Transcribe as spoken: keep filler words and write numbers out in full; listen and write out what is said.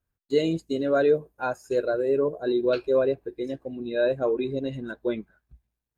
James tiene varios aserraderos, al igual que varias pequeñas comunidades aborígenes en la cuenca.